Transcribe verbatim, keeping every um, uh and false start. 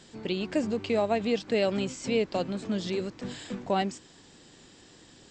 prikaz, dok je ovaj virtuelni svijet, odnosno život kojem